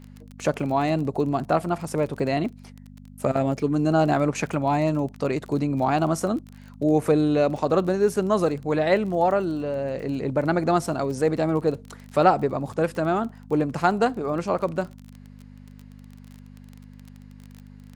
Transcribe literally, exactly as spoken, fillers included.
بشكل معين بكود ما انت عارف انها في حسابات وكده يعني، فمطلوب مننا نعمله بشكل معين وبطريقه كودينج معينه مثلا. وفي المحاضرات بندرس النظري والعلم ورا البرنامج ده مثلا او ازاي بيتعملوا كده، فلا بيبقى مختلف تماما. والامتحان ده بيبقى ملوش علاقه بده.